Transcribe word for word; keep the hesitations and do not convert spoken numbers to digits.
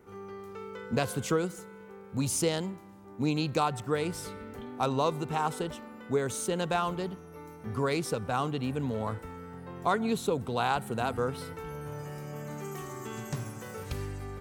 That's the truth. We sin. We need God's grace. I love the passage, where sin abounded, grace abounded even more. Aren't you so glad for that verse?